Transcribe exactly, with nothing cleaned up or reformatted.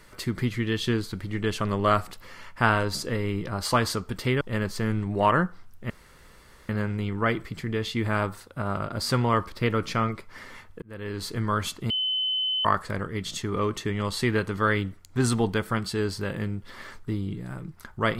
two petri dishes. The petri dish on the left has a, a slice of potato, and it's in water. And in the right petri dish, you have uh, a similar potato chunk that is immersed in peroxide, or H two O two. And you'll see that the very visible difference is that in the um, right